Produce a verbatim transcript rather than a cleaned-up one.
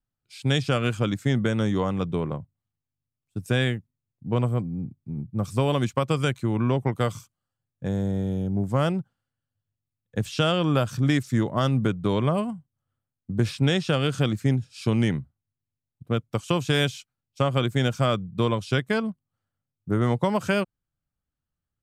שני שערי חליפין בין היואן לדולר. שזה, בואו נחזור על המשפט הזה, כי הוא לא כל כך אה, מובן. אפשר להחליף יואן בדולר בשני שערי חליפין שונים. זאת אומרת, תחשוב שיש שער חליפין אחד דולר שקל, ובמקום אחר